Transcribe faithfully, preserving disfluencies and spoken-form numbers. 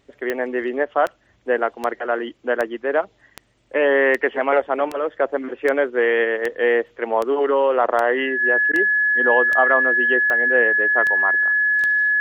que vienen de Binefar, de la comarca de la Llitera, eh, que se llaman Los Anómalos, que hacen versiones de eh, Extremoduro, La Raíz y así, y luego habrá unos D Js también de, de esa comarca.